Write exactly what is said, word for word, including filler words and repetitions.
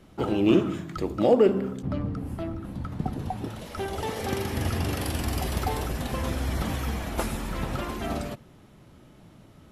Yang ini truk modern.